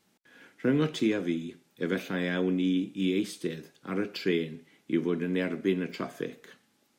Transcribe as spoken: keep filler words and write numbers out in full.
Rhyngo ti a fi, efallai awn ni i eistedd ar y trên i fod yn erbyn y traffig.